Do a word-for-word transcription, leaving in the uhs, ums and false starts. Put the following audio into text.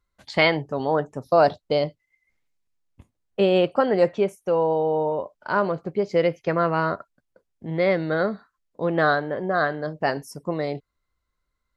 accento molto forte. E quando gli ho chiesto, ah, molto piacere, si chiamava Nem o Nan, Nan, penso, come